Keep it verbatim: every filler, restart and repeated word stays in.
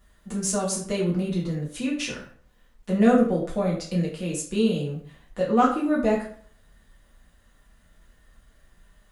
themselves that they would need it in the future. The notable point in the case being that Lucky Rebecca